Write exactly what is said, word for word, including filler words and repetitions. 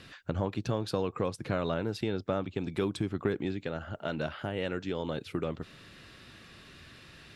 and honky tonks all across the Carolinas. He and his band became the go-to for great music and a, and a high energy all night throwdown.